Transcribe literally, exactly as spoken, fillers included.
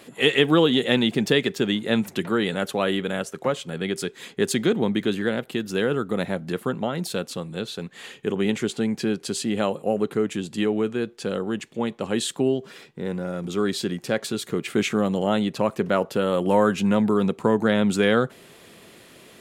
It, it really, and you can take it to the nth degree, and that's why I even asked the question. I think it's a it's a good one because you're going to have kids there that are going to have different mindsets on this, and it'll be interesting to to see how all the coaches deal with it. Uh, Ridge Point, the high school in uh, Missouri City, Texas. Coach Fisher on the line. You talked about a uh, large number in the programs there.